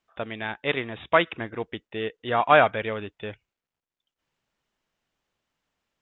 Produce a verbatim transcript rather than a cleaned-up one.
kasutamine erines paikmegrupiti ja ajaperiooditi.